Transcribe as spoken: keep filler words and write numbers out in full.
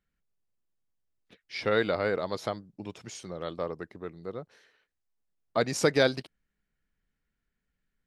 Şöyle hayır ama sen unutmuşsun herhalde aradaki bölümleri. Anissa geldik